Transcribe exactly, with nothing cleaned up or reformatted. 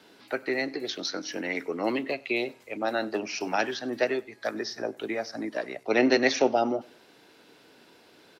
pertinentes, que son sanciones económicas que emanan de un sumario sanitario que establece la autoridad sanitaria. Por ende, en eso vamos